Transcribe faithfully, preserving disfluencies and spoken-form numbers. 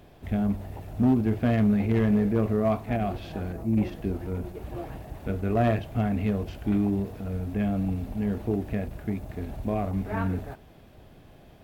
come, moved their family here, and they built a rock house uh, east of, uh, of the last Pine Hill School uh, down near Polecat Creek uh, bottom. And